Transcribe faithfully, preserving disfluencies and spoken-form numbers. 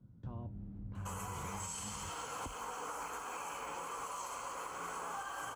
ชอบ